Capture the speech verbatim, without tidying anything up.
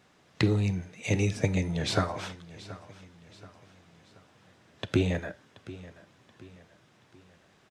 doing anything in yourself, to be in it.